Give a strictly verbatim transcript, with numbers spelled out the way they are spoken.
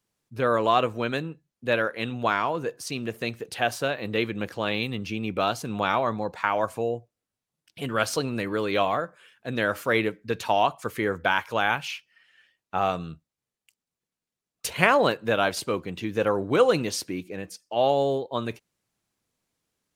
there are a lot of women that are in WoW that seem to think that Tessa and David McLean and Jeannie Buss and WoW are more powerful in wrestling than they really are. And they're afraid of to talk for fear of backlash. Um, talent that I've spoken to that are willing to speak, and it's all on the